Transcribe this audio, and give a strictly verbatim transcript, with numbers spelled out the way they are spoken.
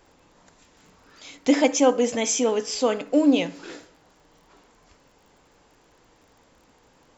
ты хотел бы изнасиловать сонь уни